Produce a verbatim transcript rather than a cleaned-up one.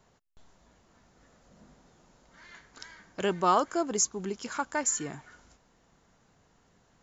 рыбалка в республике хакасия